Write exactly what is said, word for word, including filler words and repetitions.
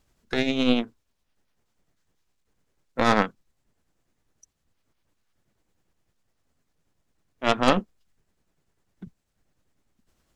Tem. Aham. Aham.